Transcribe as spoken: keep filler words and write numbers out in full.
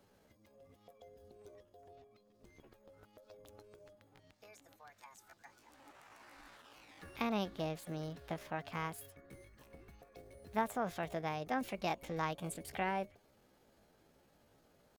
And it gives me the forecast. That's all for today. Don't forget to like and subscribe.